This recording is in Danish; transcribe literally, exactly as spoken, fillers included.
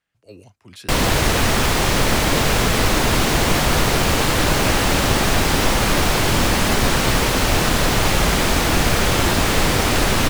over politiet.